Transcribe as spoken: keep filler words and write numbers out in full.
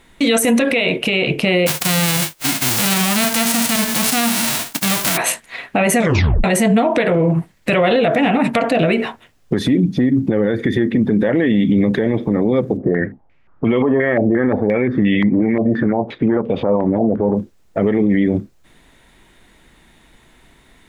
Yo siento que, que, que a veces, a veces no, pero, pero vale la pena, ¿no? Es parte de la vida. Pues sí, sí, la verdad es que sí hay que intentarle y, y no quedarnos con la duda porque pues luego llegan, llegan las edades y uno dice, no, pues qué hubiera pasado, ¿no? Mejor haberlo vivido.